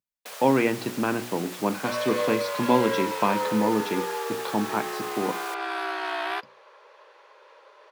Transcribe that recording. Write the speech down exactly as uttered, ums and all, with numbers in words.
oriented manifolds, one has to replace cohomology by cohomology with compact support.